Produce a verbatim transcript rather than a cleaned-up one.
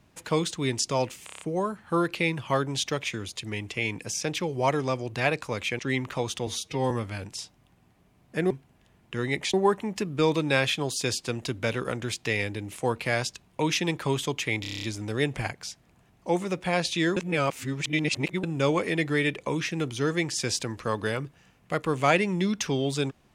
Coast, we installed four hurricane-hardened structures to maintain essential water level data collection during coastal storm events. And during it, we're working to build a national system to better understand and forecast ocean and coastal changes and their impacts. Over the past year, the NOAA Integrated Ocean Observing System program by providing new tools and